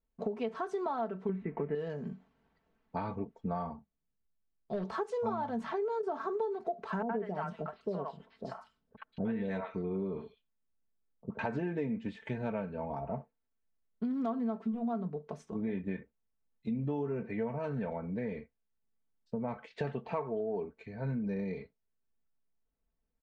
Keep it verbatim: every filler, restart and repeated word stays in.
거기에 타지마할을 볼 수 있거든. 아, 그렇구나. 어, 타지마할은 아, 살면서 한 번은 꼭 봐야 되지 않을까 싶더라고, 진짜. 아니, 내가 그, 그 다즐링 주식회사라는 영화 알아? 음, 아니, 나 그 영화는 못 봤어. 그게 이제 인도를 배경으로 하는 영화인데, 그래서 막 기차도 타고 이렇게 하는데,